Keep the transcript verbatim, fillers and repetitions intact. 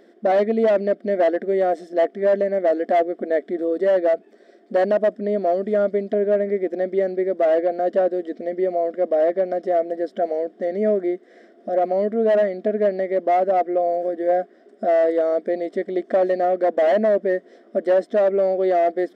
Bye के लिए आपने अपने वैलेट को यहाँ से सिलेक्ट कर लेना, वैलेट आपके कनेक्टेड हो जाएगा। देन आप अपनी अमाउंट यहाँ पे इंटर करेंगे, कितने बी एन बी का बाय करना चाहते हो, जितने भी अमाउंट का बाय करना चाहिए आपने जस्ट अमाउंट देनी होगी। और अमाउंट वगैरह इंटर करने के बाद आप लोगों को जो है यहाँ पे नीचे क्लिक कर लेना होगा बाय नाउ पे, और जस्ट आप लोगों को यहाँ पे